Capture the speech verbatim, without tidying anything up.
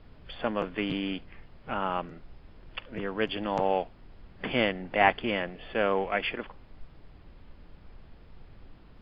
some of the um, the original pin back in. So I should have